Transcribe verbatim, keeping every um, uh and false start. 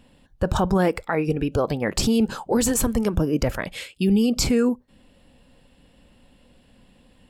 the public? Are you going to be building your team? Or is it something completely different? You need to